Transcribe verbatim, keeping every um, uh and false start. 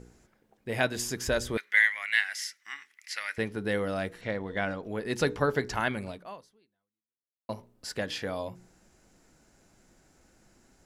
they had this success with Baron von Ness. So I think that they were like, okay, we're gonna. It's like perfect timing. Like, oh, sweet, sketch show.